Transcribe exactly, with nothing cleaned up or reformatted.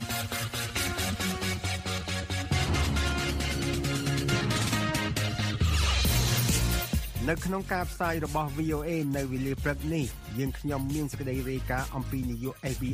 នៅក្នុងការផ្សាយរបស់ វី អូ เอ នៅវេលាព្រឹកនេះយើងខ្ញុំមានសេចក្តីរាយការណ៍អំពីនាយក เอ พี